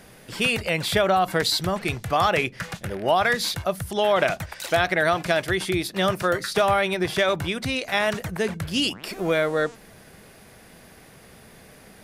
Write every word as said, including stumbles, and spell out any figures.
heat and showed off her smoking body in the waters of Florida. Back in her home country, she's known for starring in the show Beauty and the Geek, where we're